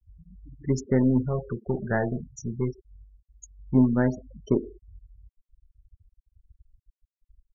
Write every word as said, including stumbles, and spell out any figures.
Please tell me how to cook garlic cheese steamed rice cake.